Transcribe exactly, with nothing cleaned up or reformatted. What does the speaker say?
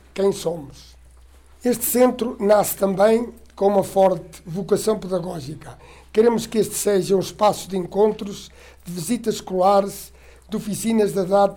quem somos. Este centro nasce também com uma forte vocação pedagógica. Queremos que este seja um espaço de encontros, de visitas escolares, de oficinas de